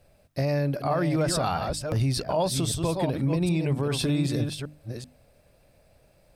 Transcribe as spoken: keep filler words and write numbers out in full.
and R U S I. He's also spoken at many universities and